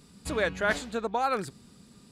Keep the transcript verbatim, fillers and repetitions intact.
So we had traction to the bottoms.